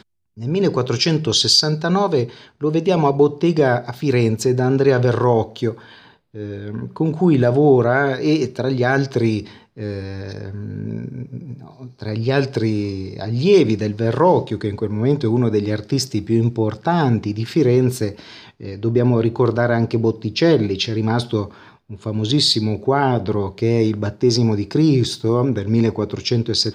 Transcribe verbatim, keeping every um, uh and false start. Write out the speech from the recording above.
Nel millequattrocentosessantanove lo vediamo a bottega a Firenze da Andrea Verrocchio, eh, con cui lavora e tra gli altri, eh, tra gli altri allievi del Verrocchio, che in quel momento è uno degli artisti più importanti di Firenze, eh, dobbiamo ricordare anche Botticelli. C'è rimasto un famosissimo quadro che è il Battesimo di Cristo del millequattrocentosettantanove,